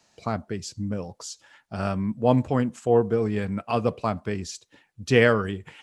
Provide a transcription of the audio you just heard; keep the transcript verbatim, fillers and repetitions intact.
plant-based milks, um, one point four billion other plant-based dairy.